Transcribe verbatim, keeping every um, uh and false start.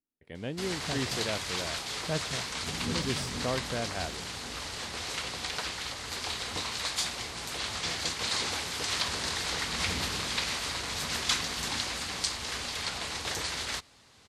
And then you increase it after that. That's right. It just starts that habit.